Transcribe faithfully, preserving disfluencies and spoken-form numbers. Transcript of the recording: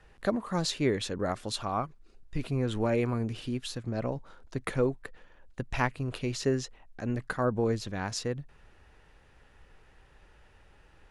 "Come across here," said Raffles Haw, picking his way among the heaps of metal, the coke, the packing cases, and the carboys of acid.